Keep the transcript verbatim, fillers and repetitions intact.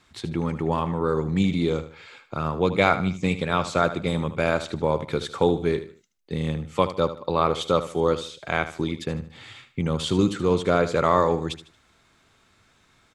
to doing Duane Marrero Media. Uh, what got me thinking outside the game of basketball, because COVID then fucked up a lot of stuff for us athletes. And, you know, salute to those guys that are over